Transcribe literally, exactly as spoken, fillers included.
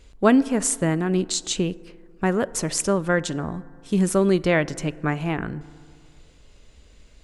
One kiss, then, on each cheek. My lips are still virginal. He has only dared to take my hand.